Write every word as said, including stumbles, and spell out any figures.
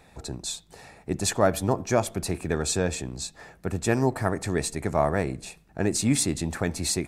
importance. It describes not just particular assertions, but a general characteristic of our age, and its usage in twenty sixteen